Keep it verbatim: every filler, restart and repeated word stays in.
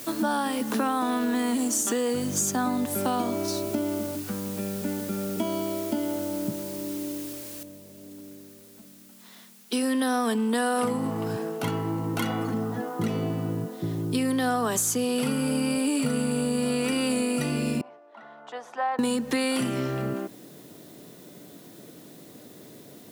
My promises sound false. You know I know, you know I see. Just let me be.